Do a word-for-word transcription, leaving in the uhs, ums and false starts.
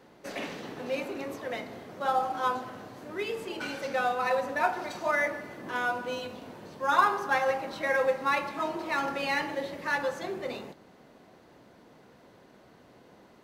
Amazing instrument. Well, um, three C Ds ago, I was about to record um, the Brahms Violin Concerto with my hometown band, the Chicago Symphony.